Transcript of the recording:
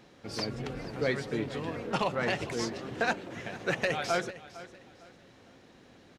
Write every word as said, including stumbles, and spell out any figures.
Great speech. Oh, Great thanks. speech. Thanks.